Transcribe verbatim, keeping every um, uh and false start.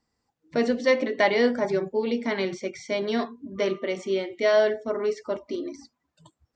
Fue subsecretario de Educación Pública en el sexenio del presidente Adolfo Ruiz Cortines.